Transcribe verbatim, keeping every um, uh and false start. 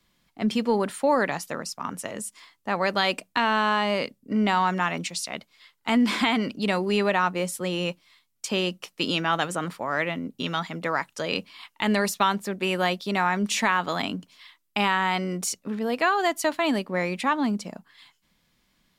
And people would forward us the responses that were like, uh, no, I'm not interested. And then, you know, we would obviously take the email that was on the forward and email him directly. And the response would be like, you know, I'm traveling. And we'd be like, oh, that's so funny. Like, where are you traveling to?